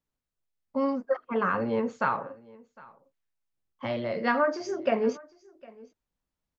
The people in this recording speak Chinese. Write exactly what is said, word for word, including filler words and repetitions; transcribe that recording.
工资还拿的有点少，太累。然后就是感觉